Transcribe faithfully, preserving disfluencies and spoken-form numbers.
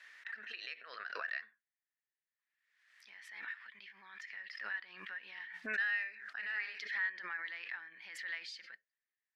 completely ignore them at the wedding. Yeah, same. I wouldn't even want to go to the wedding, but yeah. No, I know. It really depend on my rela- on his relationship with